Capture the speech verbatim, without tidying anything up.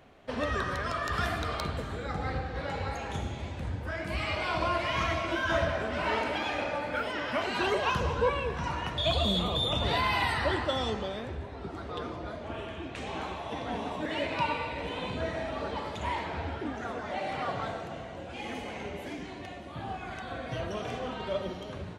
Free throw, man.